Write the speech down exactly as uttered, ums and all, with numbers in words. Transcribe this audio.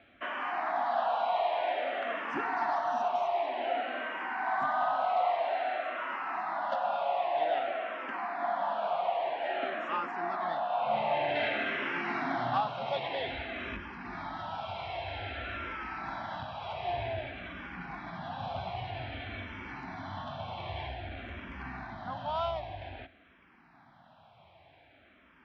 Austin, look at me. Austin, look at me.